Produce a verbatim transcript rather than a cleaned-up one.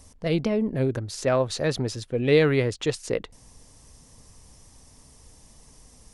They don't know themselves, as Missus Valeria has just said.